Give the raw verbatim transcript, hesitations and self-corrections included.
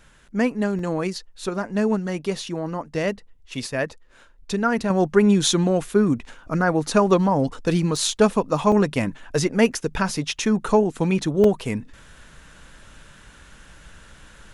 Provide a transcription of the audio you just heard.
"Make no noise, so that no one may guess you are not dead," she said. "Tonight I will bring you some more food, and I will tell the mole that he must stuff up the hole again, as it makes the passage too cold for me to walk in."